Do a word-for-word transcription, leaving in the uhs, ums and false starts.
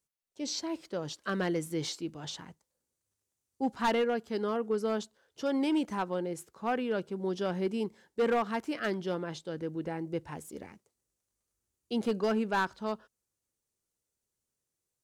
که شک داشت عمل زشتی باشد. او پره را کنار گذاشت چون نمی توانست کاری را که مجاهدین به راحتی انجامش داده بودند بپذیرد. اینکه گاهی وقتها